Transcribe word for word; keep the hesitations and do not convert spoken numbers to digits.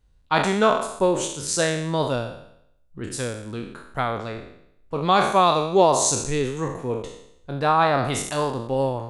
"I do not boast the same mother," returned Luke proudly, "but my father was Sir Piers Rookwood, and I am his elder born."